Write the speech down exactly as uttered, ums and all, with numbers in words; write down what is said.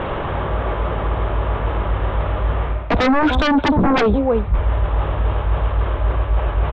Потому что он тупой.